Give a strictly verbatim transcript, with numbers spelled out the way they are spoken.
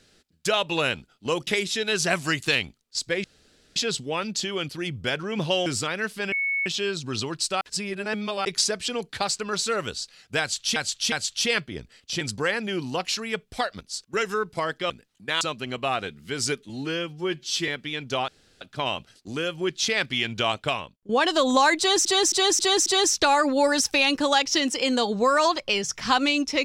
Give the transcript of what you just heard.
Dublin. Location is everything. Spacious one, two, and three bedroom home. Designer finishes, resort style, and exceptional customer service. That's, ch- that's, ch- that's Champion. Chin's brand new luxury apartments. River Park up. Now something about it. Visit live with champion dot com. live with champion dot com. One of the largest just just just just Star Wars fan collections in the world is coming to